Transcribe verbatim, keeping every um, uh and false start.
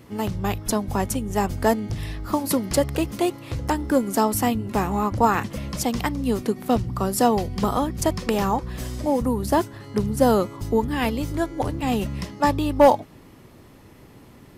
lành mạnh trong quá trình giảm cân, không dùng chất kích thích, tăng cường rau xanh và hoa quả, tránh ăn nhiều thực phẩm có dầu, mỡ, chất béo, ngủ đủ giấc, đúng giờ, uống hai lít nước mỗi ngày và đi bộ